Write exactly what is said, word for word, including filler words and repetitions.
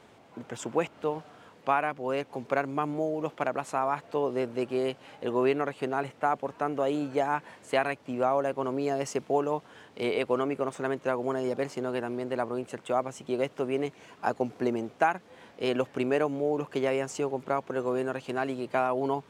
el presupuesto para poder comprar más módulos para Plaza de Abasto. Desde que el gobierno regional está aportando ahí, ya se ha reactivado la economía de ese polo eh, económico, no solamente de la comuna de Illapel, sino que también de la provincia del Choapa, así que esto viene a complementar eh, los primeros módulos que ya habían sido comprados por el gobierno regional y que cada uno